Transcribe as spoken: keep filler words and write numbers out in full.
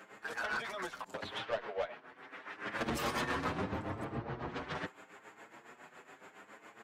Defending them is let's strike away.